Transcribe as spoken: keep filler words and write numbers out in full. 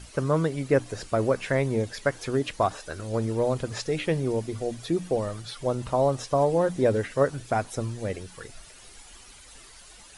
The moment you get this, by what train you expect to reach Boston. When you roll into the station, you will behold two forms, one tall and stalwart, the other short and fatsome, waiting for you.